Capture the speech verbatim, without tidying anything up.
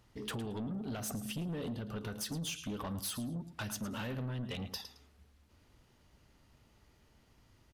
Detektoren lassen viel mehr Interpretationsspielraum zu, als man allgemein denkt.